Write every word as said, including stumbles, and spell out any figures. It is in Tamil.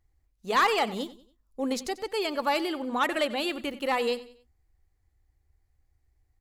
யாரையா நீ? உன் இஷ்டத்துக்கு எங்க வயலில் உன் மாடுகளை மேய விட்டிருக்கிறாயே.